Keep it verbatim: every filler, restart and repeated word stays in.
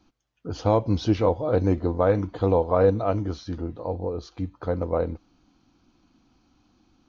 Es haben sich auch einige Weinkellereien angesiedelt, aber es gibt keine Wein